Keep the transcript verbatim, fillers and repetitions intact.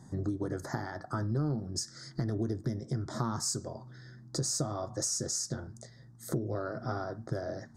we would have had unknowns, and it would have been impossible to solve the system for uh, the